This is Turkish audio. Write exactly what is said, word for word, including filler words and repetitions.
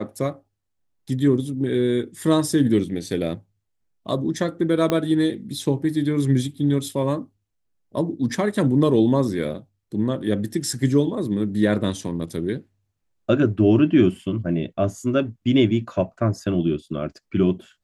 uçakta gidiyoruz. E, Fransa'ya gidiyoruz mesela. Abi uçakla beraber yine bir sohbet ediyoruz, müzik dinliyoruz falan. Abi uçarken bunlar olmaz ya. Bunlar ya bir tık sıkıcı olmaz mı? Bir yerden sonra tabii. Aga doğru diyorsun. Hani aslında bir nevi kaptan sen oluyorsun artık. Pilot